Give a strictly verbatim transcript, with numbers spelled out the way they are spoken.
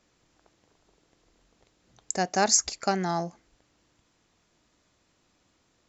татарский канал